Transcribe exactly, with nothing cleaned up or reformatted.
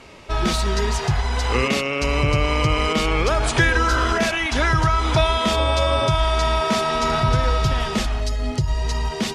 You serious? Uh, let's get ready to rumble!